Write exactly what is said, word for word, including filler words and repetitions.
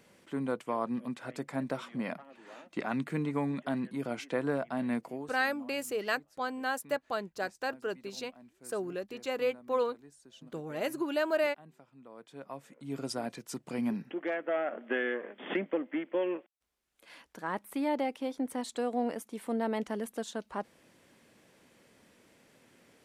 geplündert worden und hatte kein Dach mehr. Die Ankündigung, an ihrer Stelle eine große... prime day सेलांत पन्नास ते पंच्यात्तर प्रतिशत सवलतीचे rate पळोवन दोळेच घुले मरे. ...einfachen Leute auf ihre Seite zu bringen. Together the simple people. Drahtzieher der Kirchenzerstörung ist die fundamentalistische Partei.